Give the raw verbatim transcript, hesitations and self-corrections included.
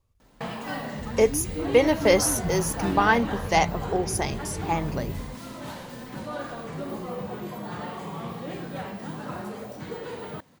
Its benefice is combined with that of All Saints, Handley.